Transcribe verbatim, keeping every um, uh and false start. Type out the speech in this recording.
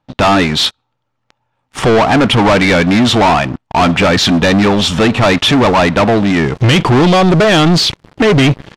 days. For Amateur Radio Newsline, I'm Jason Daniels, V K two L A W. Make room on the bands, maybe.